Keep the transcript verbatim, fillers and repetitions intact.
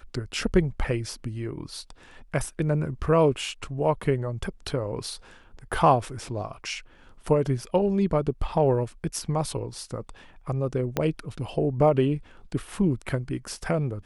the tripping pace be used, as in an approach to walking on tiptoes. The calf is large, for it is only by the power of its muscles that, under the weight of the whole body, the foot can be extended